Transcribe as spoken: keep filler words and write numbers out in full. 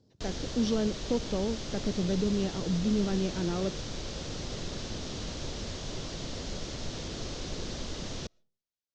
Tak už len toto, takéto vedomie a obviňovanie a nálepky